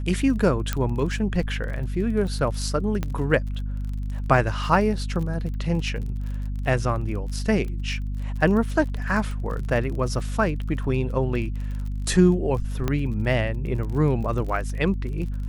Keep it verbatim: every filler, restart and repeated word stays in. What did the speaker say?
If you go to a motion picture and feel yourself suddenly gripped by the highest dramatic tension, as on the old stage, and reflect afterward that it was a fight between only two or three men in a room otherwise empty,